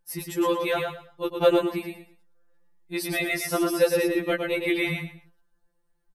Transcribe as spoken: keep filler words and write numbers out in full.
सी चुनौतियां उत्पन्न होती। इसमें इस समस्या से निपटने के लिए